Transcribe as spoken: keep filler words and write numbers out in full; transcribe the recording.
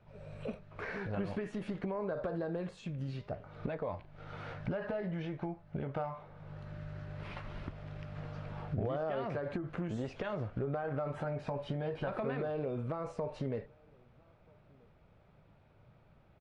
Plus spécifiquement, n'a pas de lamelle subdigitale. D'accord. La taille du gecko léopard. Ouais, avec la queue plus. dix quinze. Le mâle vingt-cinq centimètres, la ah, femelle vingt centimètres.